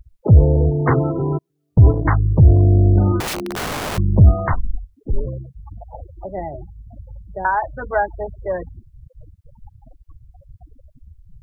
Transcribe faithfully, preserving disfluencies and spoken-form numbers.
Okay, got for breakfast, good.